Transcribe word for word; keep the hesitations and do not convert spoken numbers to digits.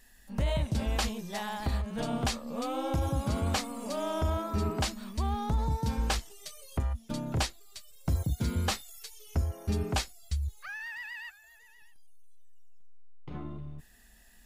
de mi lado. Oh, oh, oh, oh.